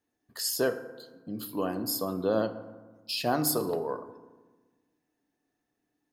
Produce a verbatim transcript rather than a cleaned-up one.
exert influence on the Chancellor.